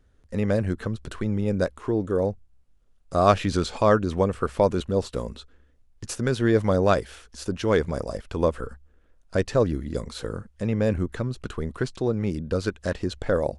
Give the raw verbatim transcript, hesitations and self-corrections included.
Any man who comes between me and that cruel girl, ah, she's as hard as one of her father's millstones. It's the misery of my life, it's the joy of my life to love her. I tell you, young sir, any man who comes between Cristel and me does it at his peril.